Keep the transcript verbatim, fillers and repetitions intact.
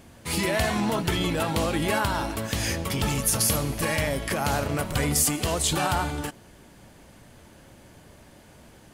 Je modrý na moria, klico sem te, kar naprej si odšla.